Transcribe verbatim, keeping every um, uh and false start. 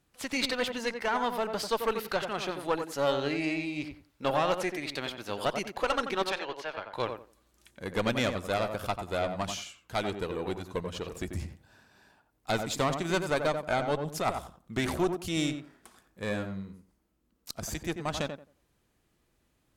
רציתי להשתמש בזה גם, אבל בסוף לא נפגשנו השבוע לצערי. נורא רציתי להשתמש בזה, הורדתי את כל המנגינות שאני רוצה והכל. גם אני, אבל זה היה רק אחת, אז זה היה ממש קל יותר להוריד את כל מה שרציתי. אז השתמשתי בזה, וזה אגב היה מאוד מוצלח. בייחוד כי עשיתי את מה שאני...